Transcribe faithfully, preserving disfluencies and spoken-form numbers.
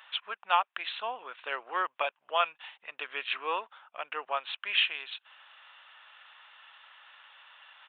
would not be so if there were but one individual under one species.